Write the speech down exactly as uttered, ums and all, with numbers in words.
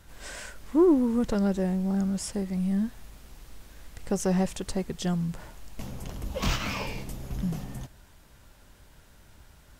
Ooh, what am I doing? Why am I saving here? Because I have to take a jump.